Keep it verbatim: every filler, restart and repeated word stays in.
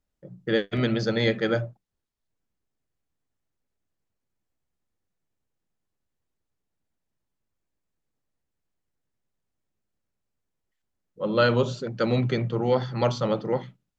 تلم الميزانية كده. والله بص، انت ممكن تروح مرسى مطروح.